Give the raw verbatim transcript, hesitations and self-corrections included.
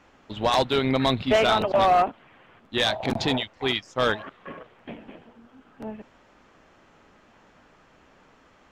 while doing the monkey Staying sounds. On the wall. Yeah, continue, please. Hurry.